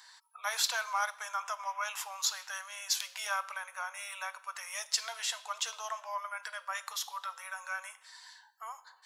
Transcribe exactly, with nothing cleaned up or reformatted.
Life style మారిపోయింది. అంతా mobile phones అయితేమి, స్విగ్గీ యాప్లని కానీ, లేకపోతే ఏ చిన్న విషయం కొంచెం దూరం పోవాలని వెంటనే బైక్ స్కూటర్ తీయడం కానీ,